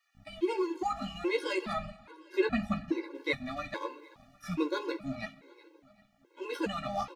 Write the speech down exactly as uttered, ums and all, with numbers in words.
นี่มึงพูดมึงไม่เคยทำคือถ้าเป็นคนอื่นกูเก็ตนะเว้ยแต่ว่าคือมึงก็เหมือนกูไงมึงไม่เคยโดนหรอวะ